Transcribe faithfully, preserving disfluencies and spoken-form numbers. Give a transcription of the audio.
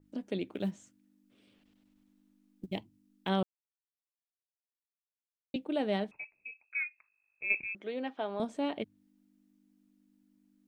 Las películas. Ya. Ah, película de Alfred incluye una famosa